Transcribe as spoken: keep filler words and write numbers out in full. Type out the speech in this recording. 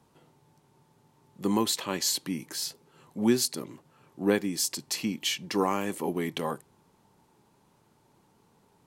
The Most High speaks. Wisdom readies to teach, drive away dark.